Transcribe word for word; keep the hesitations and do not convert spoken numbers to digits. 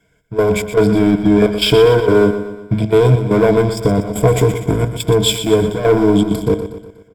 Ben, tu passes de, de Herschel, euh, Glenn, ou alors même si t'es un enfant, tu vois, tu peux même t'identifier à Karl ou aux autres.